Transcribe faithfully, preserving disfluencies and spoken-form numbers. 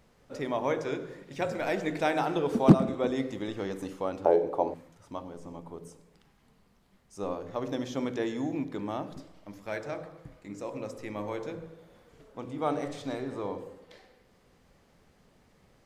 Thema heute. Ich hatte mir eigentlich eine kleine andere Vorlage überlegt, die will ich euch jetzt nicht vorenthalten. Komm, das machen wir jetzt nochmal kurz. So, habe ich nämlich schon mit der Jugend gemacht. Am Freitag ging es auch um das Thema heute. Und die waren echt schnell so.